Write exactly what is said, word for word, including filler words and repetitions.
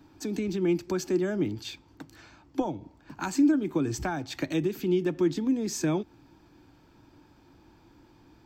seu entendimento posteriormente. Bom, a síndrome colestática é definida por diminuição